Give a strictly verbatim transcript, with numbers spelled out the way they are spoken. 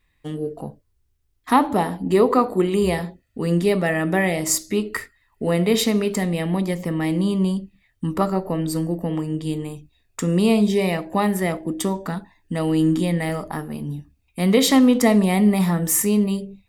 mzunguko. Hapa geuka kulia uingie barabara ya Speke, uendeshe mita mia moja themanini mpaka kwa mzunguko mwingine. Tumia njia ya kwanza ya kutoka na uingie Nile Avenue. Endesha mita mia nne hamsini